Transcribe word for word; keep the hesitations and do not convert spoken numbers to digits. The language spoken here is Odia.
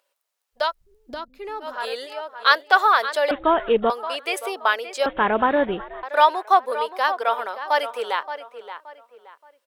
ଦକ୍ଷିଣ ଭାରତୀୟ ଆନ୍ତଃଆଞ୍ଚଳିକ ଏବଂ ବିଦେଶୀ ବାଣିଜ୍ୟ କାରବାରରେ ପ୍ରମୁଖ ଭୂମିକା ଗ୍ରହଣ କରିଥିଲା।